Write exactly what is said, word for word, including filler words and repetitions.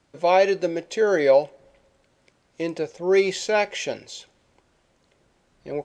divided the material into three sections. And we're